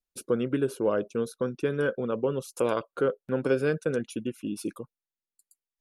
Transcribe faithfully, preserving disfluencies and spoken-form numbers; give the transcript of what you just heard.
disponibile su iTunes contiene una bonus track non presente nel C D fisico.